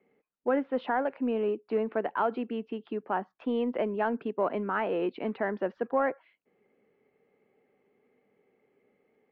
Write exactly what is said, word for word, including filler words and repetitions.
What is the Charlotte community doing for the L G B T Q plus teens and young people in my age in terms of support,